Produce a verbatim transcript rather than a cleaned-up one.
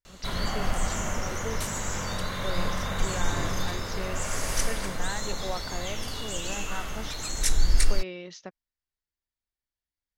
O académico, ¿verdad? En ambas, pues